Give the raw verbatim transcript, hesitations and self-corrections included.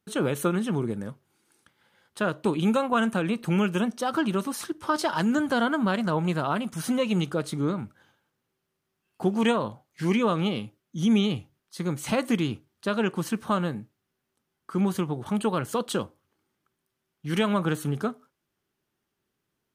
도대체 왜 썼는지 모르겠네요. 자, 또 인간과는 달리 동물들은 짝을 잃어도 슬퍼하지 않는다라는 말이 나옵니다. 아니 무슨 얘기입니까 지금. 고구려 유리왕이 이미 지금 새들이 짝을 잃고 슬퍼하는 그 모습을 보고 황조가를 썼죠. 유리왕만 그랬습니까?